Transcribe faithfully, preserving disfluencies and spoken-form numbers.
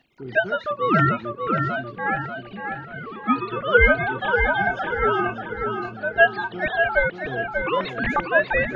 То есть дальше